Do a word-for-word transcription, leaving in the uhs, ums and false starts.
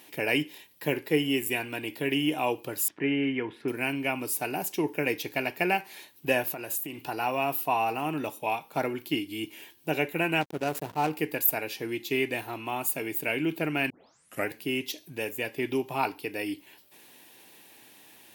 کړی، کړکۍ یې زیانمنې کړي او پر سپرې یو سور رنګه مثلث جوړ کړی چې کله کله د فلسطین پلوه فعالانو لخوا کارول کیږي. دغه کړنه په داسې حال کې ترسره شوې چې د حماس او اسرائیلو ترمنځ کړکېچ د زیاتېدو په حال کې دی.